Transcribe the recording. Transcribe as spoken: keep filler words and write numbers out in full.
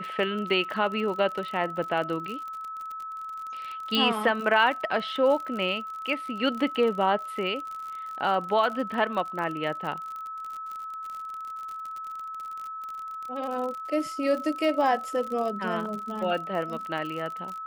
Film देखा भी होगा तो शायद बता दोगी कि हाँ सम्राट अशोक ने किस युद्ध के बाद से अ, बौद्ध धर्म अपना लिया था। अ, किस युद्ध के बाद से बौद्ध हाँ धर्म अपनाया बौद्ध धर्म था? अपना लिया था।